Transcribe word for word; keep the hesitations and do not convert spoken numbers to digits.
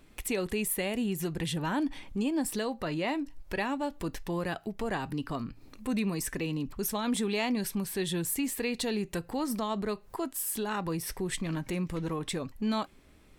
Akcija v tej seriji izobraževanj, njen naslov pa je Prava podpora uporabnikom. Bodimo iskreni, v svojem življenju smo se že vsi srečali tako z dobro kot slabo izkušnjo na tem področju. No,